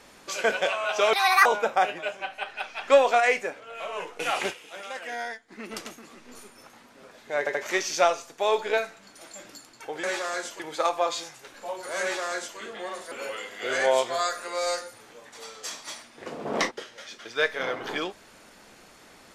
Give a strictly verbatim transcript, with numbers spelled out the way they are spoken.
Zo altijd. Kom, we gaan eten. Oh, nou, lekker. Kijk, kijk, gisteren zaten ze te pokeren. Op die, die moest afwassen. Helaas, goedemorgen. Goedemorgen. Smakelijk. Is lekker, Michiel.